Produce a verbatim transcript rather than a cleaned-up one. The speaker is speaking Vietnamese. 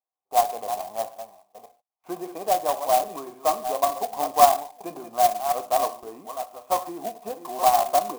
cha cho đại nạn nhân. Sự việc xảy ra vào khoảng mười tám giờ ba mươi phút hôm qua trên đường làng ở xã Lộc Thủy. Sau khi hút chết cụ bà tám mươi